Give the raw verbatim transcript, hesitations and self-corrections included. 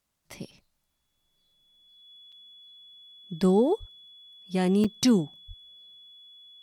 थे। दो यानी टू,